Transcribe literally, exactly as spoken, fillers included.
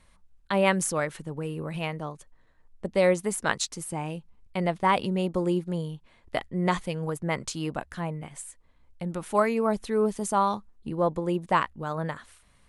I am sorry for the way you were handled, but there is this much to say, and of that you may believe me, that nothing was meant to you but kindness. And before you are through with us all, you will believe that well enough.